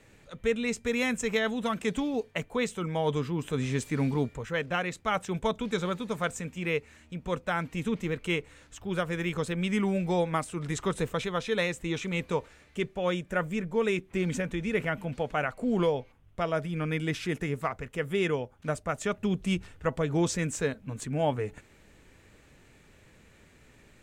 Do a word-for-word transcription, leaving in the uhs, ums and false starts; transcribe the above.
per le esperienze che hai avuto anche tu, è questo il modo giusto di gestire un gruppo, cioè dare spazio un po' a tutti e soprattutto far sentire importanti tutti, perché scusa Federico se mi dilungo, ma sul discorso che faceva Celeste io ci metto che poi tra virgolette mi sento di dire che è anche un po' paraculo Palladino nelle scelte che fa, perché è vero dà spazio a tutti, però poi Gosens non si muove.